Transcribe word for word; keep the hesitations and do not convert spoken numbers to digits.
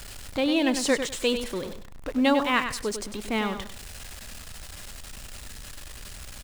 Diana searched faithfully, but no axe was to be found.